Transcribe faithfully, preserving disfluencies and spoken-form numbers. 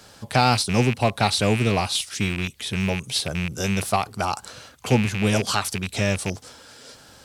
podcast and other podcasts over the last few weeks and months, and, and the fact that clubs will have to be careful